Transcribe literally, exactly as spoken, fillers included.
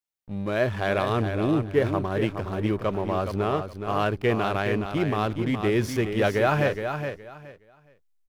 میں حیران ہوں کہ ہماری کہانیوں کا موازنہ آر کے نارائن کی مالگوڈی ڈیز سے کیا گیا ہے۔